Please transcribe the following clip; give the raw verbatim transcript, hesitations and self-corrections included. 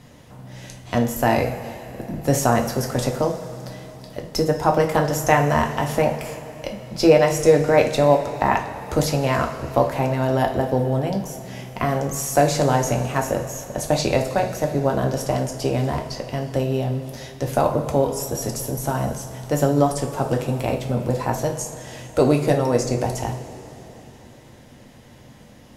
And so the science was critical. Do the public understand that? I think G N S do a great job at putting out volcano alert level warnings and socialising hazards, especially earthquakes. Everyone understands GeoNet and the, um, the felt reports, the citizen science. There's a lot of public engagement with hazards, but we can always do better.